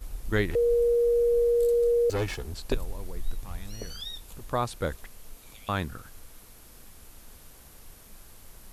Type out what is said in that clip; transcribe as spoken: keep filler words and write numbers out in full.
Great still await the pioneer, the prospect, miner.